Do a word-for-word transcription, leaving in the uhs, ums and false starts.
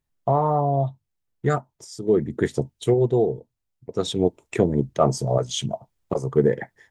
ああ、いや、すごいびっくりした。ちょうど、私も去年行ったんですよ、淡路島。家族で。